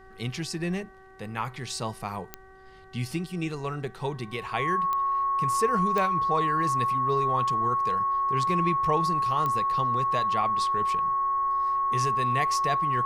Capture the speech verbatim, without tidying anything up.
Interested in it? Then knock yourself out. Do you think you need to learn to code to get hired? Consider who that employer is and if you really want to work there. There's going to be pros and cons that come with that job description. Is it the next step in your